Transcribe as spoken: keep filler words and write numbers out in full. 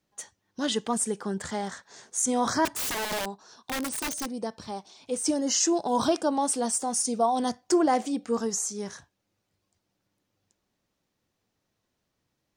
Moi, je pense le contraire. Si on rate ce moment, on essaie celui d'après. Et si on échoue, on recommence l'instant suivant. On a toute la vie pour réussir.